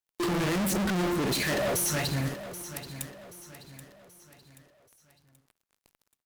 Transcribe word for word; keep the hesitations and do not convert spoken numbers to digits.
Kohärenz und Glaubwürdigkeit auszeichnen.